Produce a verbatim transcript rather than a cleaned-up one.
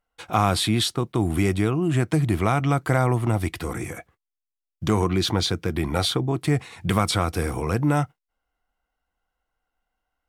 a s jistotou věděl, že tehdy vládla královna Viktorie. Dohodli jsme se tedy na sobotě dvacátého ledna